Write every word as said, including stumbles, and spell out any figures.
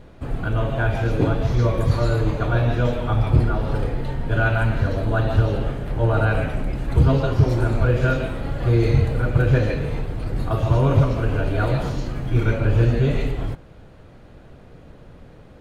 Ano kasi iyo pasal kabanjo ang punaw sa garanan sa wanjo olaran pusat tersebut represent que represente els valors empresarials i represente